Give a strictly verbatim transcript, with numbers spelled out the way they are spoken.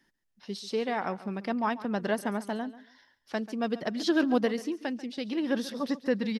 في الشارع او في مكان معين في مدرسه مثلا، فانت ما بتقابليش غير مدرسين، فانت مش هيجيلك غير شغل التدريس.